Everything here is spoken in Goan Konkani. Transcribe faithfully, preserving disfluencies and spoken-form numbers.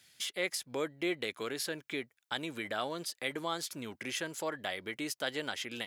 चेरीशएक्स बर्थडे डेकोरेसन किट आनी विडावन्स यॅडवान्स्ड न्युट्रिशन फॉर डायबिटीस ताजें नाशिल्ले.